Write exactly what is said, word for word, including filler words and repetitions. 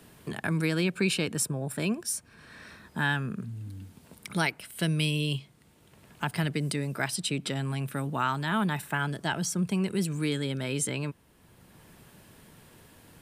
I really appreciate the small things. Um, mm. Like for me, I've kind of been doing gratitude journaling for a while now, and I found that that was something that was really amazing.